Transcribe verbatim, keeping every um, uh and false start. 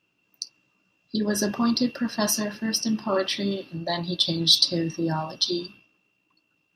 He was appointed professor first in poetry and then he changed to theology.